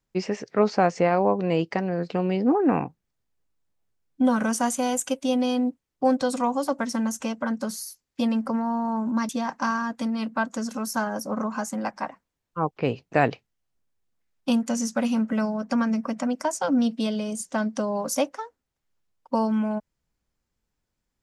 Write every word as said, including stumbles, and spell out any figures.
Dices rosácea o acnéica, ¿no es lo mismo? No. No, rosácea es que tienen puntos rojos o personas que de pronto s- tienen como magia a tener partes rosadas o rojas en la cara. Ah, ok, dale. Entonces, por ejemplo, tomando en cuenta mi caso, mi piel es tanto seca como